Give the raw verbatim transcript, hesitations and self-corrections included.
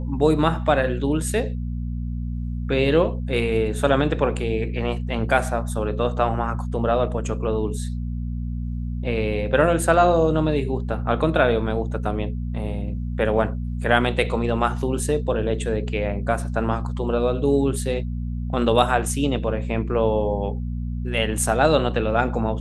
voy más para el dulce, pero eh, solamente porque en, este- en casa, sobre todo, estamos más acostumbrados al pochoclo dulce. Eh, pero no, el salado no me disgusta, al contrario, me gusta también. Eh, pero bueno, generalmente he comido más dulce por el hecho de que en casa están más acostumbrados al dulce. Cuando vas al cine, por ejemplo, el salado no te lo dan como